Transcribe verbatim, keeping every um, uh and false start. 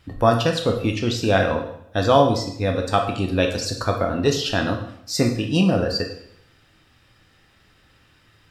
Podcast for Future C I O. As always, if you have a topic you'd like us to cover on this channel, simply email us at